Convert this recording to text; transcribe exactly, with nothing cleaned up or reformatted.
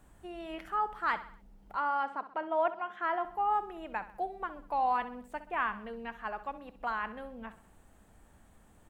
มีข้าวผัดสับปะรดนะคะแล้วก็มีแบบกุ้งมังกรสักอย่างหนึ่งนะคะแล้วก็มีปลานึ่ง